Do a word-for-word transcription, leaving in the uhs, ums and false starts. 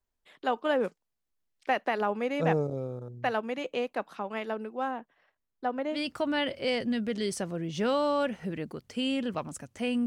เราก็เลยแบบแต่แต่เราไม่ได้แบบเออแต่เราไม่ได้เอ๊ะกับเขาไงเรานึกว่าเราไม่ได้ Vi kommer eh, nu belysa vad du gör, hur det går till, vad man ska tänka